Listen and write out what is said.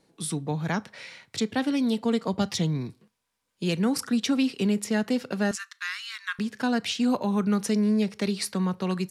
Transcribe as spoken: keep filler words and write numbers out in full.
Zubohrad připravili několik opatření. Jednou z klíčových iniciativ V Z P je nabídka lepšího ohodnocení některých stomatologických